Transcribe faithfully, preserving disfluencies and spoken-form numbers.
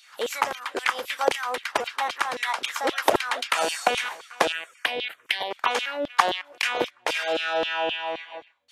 It's a no, no need to go down. That run, that's how we found.